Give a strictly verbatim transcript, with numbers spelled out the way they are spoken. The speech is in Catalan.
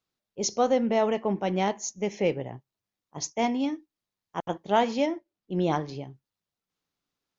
Es poden veure acompanyats de febre, astènia, artràlgia i miàlgia.